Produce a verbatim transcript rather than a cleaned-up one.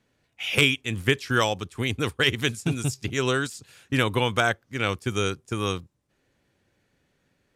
hate and vitriol between the Ravens and the Steelers, you know, going back, you know, to the to the